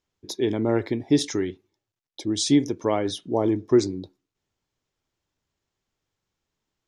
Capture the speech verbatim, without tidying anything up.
in American history to receive the prize while imprisoned.